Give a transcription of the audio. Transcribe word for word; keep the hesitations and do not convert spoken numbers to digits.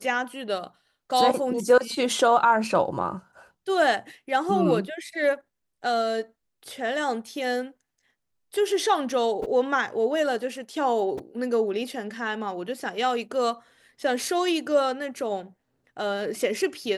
家具的高峰期，你就去收二手吗？对，然后我嗯就是呃前两天，就是上周我买我为了就是跳那个武力全开嘛，我就想要一个想收一个那种呃显示屏